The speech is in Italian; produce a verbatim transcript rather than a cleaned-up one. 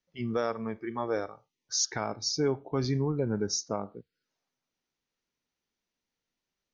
inverno e primavera, scarse o quasi nulle nell'estate.